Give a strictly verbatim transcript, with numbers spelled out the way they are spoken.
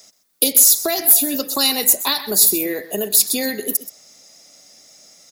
It spread through the planet's atmosphere and obscured its